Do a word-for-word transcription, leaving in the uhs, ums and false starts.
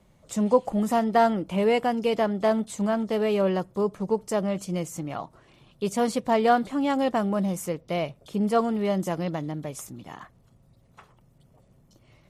중국 공산당 대외관계 담당 중앙대외연락부 부국장을 지냈으며 이천십팔 년 평양을 방문했을 때 김정은 위원장을 만난 바 있습니다.